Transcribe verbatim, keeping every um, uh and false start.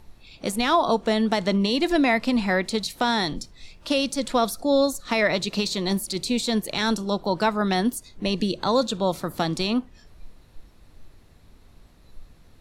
is now open by the Native American Heritage Fund. K through twelve schools, higher education institutions, and local governments may be eligible for funding.